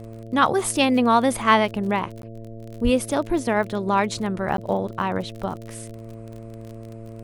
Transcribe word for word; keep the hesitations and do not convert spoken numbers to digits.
Notwithstanding all this havoc and wreck, we have still preserved a large number of old Irish books.